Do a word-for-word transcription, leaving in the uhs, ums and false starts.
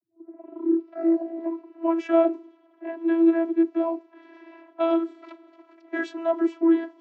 One shot, and now that I have a good belt, uh, here's some numbers for you.